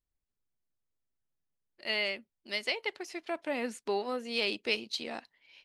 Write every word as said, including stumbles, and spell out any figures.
É, mas aí depois fui pra Praias Boas e aí perdi a